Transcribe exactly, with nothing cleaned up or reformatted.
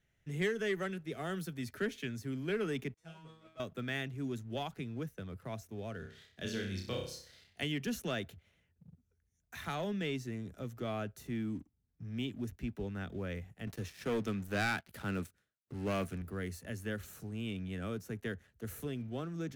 And here they run into the arms of these Christians who literally could tell about the man who was walking with them across the water as they're in these boats. And you're just like, how amazing of God to meet with people in that way and to show them that kind of love and grace as they're fleeing. You know, it's like they're they're fleeing one religious